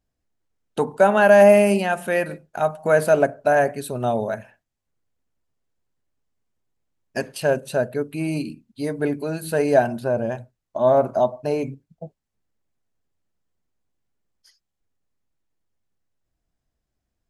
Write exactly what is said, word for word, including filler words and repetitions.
तुक्का मारा है या फिर आपको ऐसा लगता है कि सुना हुआ है? अच्छा अच्छा, क्योंकि ये बिल्कुल सही आंसर है। और आपने